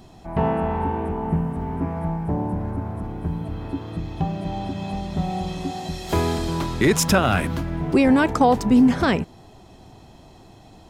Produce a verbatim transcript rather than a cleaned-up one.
It's time. We are not called to be nice.